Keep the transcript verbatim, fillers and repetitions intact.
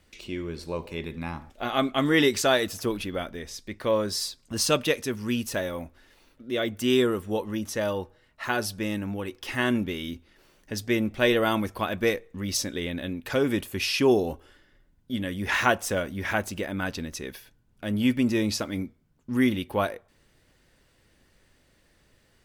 Q is located now. I'm I'm really excited to talk to you about this because the subject of retail, the idea of what retail has been and what it can be, has been played around with quite a bit recently, and, and COVID for sure, you know, you had to you had to get imaginative, and you've been doing something really quite